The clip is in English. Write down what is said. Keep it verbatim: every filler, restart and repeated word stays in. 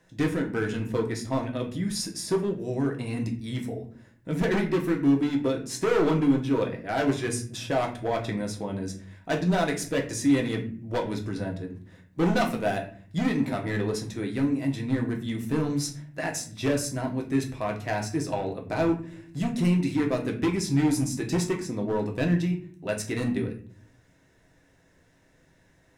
Different version focused on abuse, civil war, and evil. A very different movie, but still one to enjoy. I was just shocked watching this one, as I did not expect to see any of what was presented. But enough of that. You didn't come here to listen to a young engineer review films. That's just not what this podcast is all about. You came to hear about the biggest news and statistics in the world of energy. Let's get into it.